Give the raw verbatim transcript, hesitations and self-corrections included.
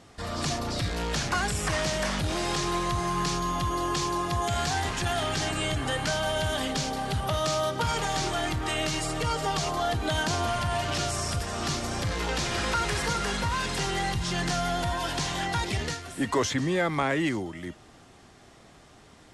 I said, ooh, I'm drowning in the night. Oh, but I'm like this, you're the one I trust. I'm just coming back to let you know I can never... εικοστή πρώτη Μαΐου, λοιπόν.